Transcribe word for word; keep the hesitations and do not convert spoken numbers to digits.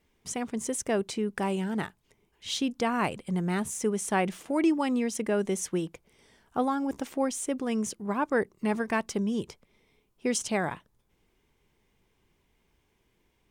San Francisco to Guyana. She died in a mass suicide forty-one years ago this week, along with the four siblings Robert never got to meet. Here's Tara.